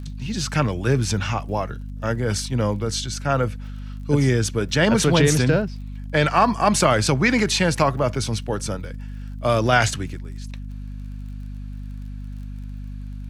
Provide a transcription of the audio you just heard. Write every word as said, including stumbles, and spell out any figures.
he just kind of lives in hot water. I guess, you know, that's just kind of who that's, he is. But Jameis Winston. Jameis does. And I'm I'm sorry. So we didn't get a chance to talk about this on Sports Sunday, uh, last week at least.